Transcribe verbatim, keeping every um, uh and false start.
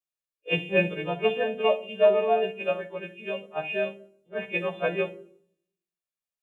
el centro y macrocentro, y la verdad es que la recolección ayer no es que no salió